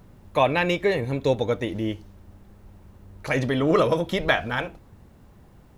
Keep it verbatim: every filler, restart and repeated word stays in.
ก่อนหน้านี้ก็ยังทำตัวปกติดีใครจะไปรู้หรอว่าเขาคิดแบบนั้น